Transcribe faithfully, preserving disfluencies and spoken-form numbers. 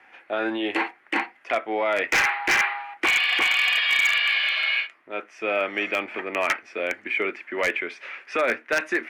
and then you tap away. That's uh, me done for the night, so be sure to tip your waitress. So that's it.